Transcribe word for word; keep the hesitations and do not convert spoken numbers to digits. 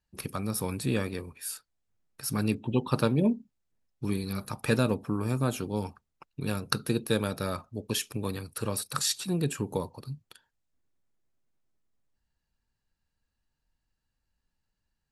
이렇게 만나서 언제 이야기해보겠어. 그래서 만약 부족하다면 우리 그냥 다 배달 어플로 해가지고 그냥 그때그때마다 먹고 싶은 거 그냥 들어서 딱 시키는 게 좋을 것 같거든.